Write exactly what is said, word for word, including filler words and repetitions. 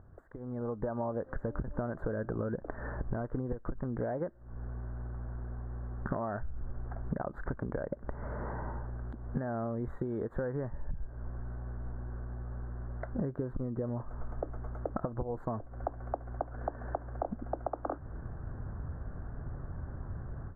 It's giving me a little demo of it because I clicked on it, so I had to load it. Now I can either click and drag it, or yeah, I'll just click and drag it. Now you see it's right here. It gives me a demo of the whole song.